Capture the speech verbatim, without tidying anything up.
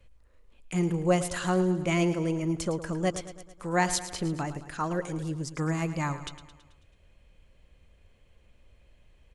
and West hung dangling until Colette grasped him by the collar and he was dragged out.